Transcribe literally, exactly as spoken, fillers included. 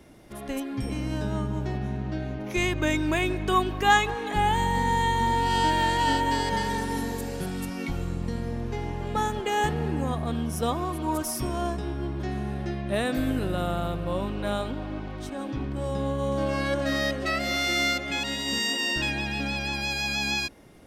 Tình yêu khi bình minh tung cánh em, mang đến ngọn gió mùa xuân. Em là màu nắng trong tôi.